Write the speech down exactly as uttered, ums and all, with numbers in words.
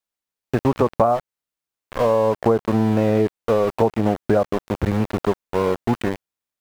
се случва това, а, което не е готино обстоятелство при никакъв случай.